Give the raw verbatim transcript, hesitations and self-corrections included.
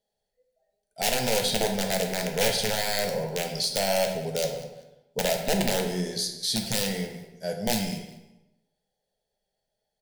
I don't know if she didn't know how to run a restaurant or run the staff or whatever. What I do know is she came at me